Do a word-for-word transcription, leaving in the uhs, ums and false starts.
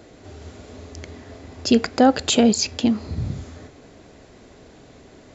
тик так часики